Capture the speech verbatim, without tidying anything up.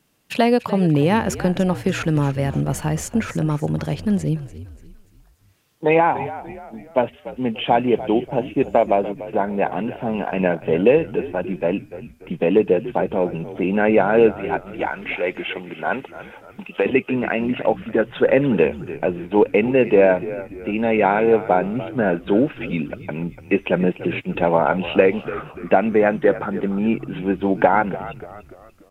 Schläge kommen näher, es könnte noch viel schlimmer werden. Was heißt denn schlimmer? Womit rechnen Sie? Naja, was mit Charlie Hebdo passiert war, war sozusagen der Anfang einer Welle. Das war die Welle, die Welle der zweitausendzehner Jahre. Sie hatten die Anschläge schon genannt. Und die Welle ging eigentlich auch wieder zu Ende. Also so Ende der zehner Jahre war nicht mehr so viel an islamistischen Terroranschlägen. Und dann während der Pandemie sowieso gar nicht.